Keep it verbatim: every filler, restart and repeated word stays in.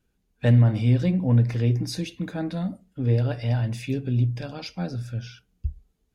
Wenn man Hering ohne Gräten züchten könnte, wäre er ein viel beliebterer Speisefisch.